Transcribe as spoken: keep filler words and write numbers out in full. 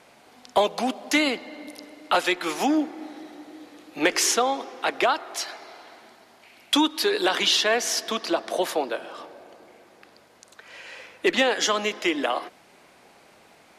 en goûter avec vous, Mexan, Agathe, toute la richesse, toute la profondeur. Eh bien, j'en étais là.